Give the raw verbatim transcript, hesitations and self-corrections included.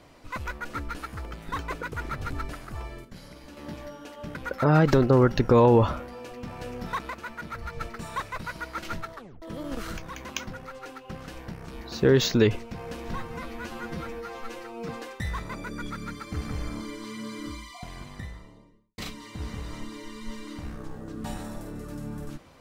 I don't know where to go. Seriously.